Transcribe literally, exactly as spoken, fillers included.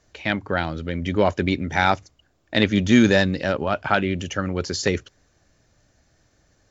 campgrounds? I mean, do you go off the beaten path? And if you do, then uh, what, how do you determine what's a safe place?